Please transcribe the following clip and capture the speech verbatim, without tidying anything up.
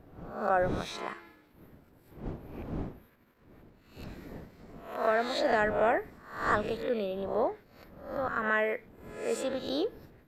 গরম মশলা গরম মশলা দেওয়ার পর হালকা একটু নেড়ে নিব। তো আমার রেসিপিটি